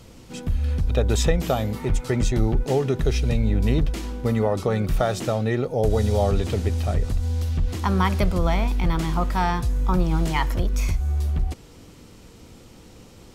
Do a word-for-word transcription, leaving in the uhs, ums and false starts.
But at the same time, it brings you all the cushioning you need when you are going fast downhill or when you are a little bit tired. I'm Magda Boulet, and I'm a Hoka Oni Oni athlete.